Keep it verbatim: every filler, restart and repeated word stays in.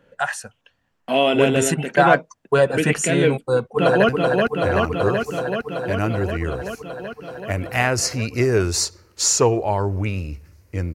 احسن. اه لا لا لا والبسين انت كده بتاعك وهيبقى فيه بسين بتتكلم. وكل طب حاجه وات كل طب حاجه وات كل طب حاجه وات كل طب حاجه وات كل طب حاجه وات كل طب حاجه and وات under the earth. And as he is, so are we in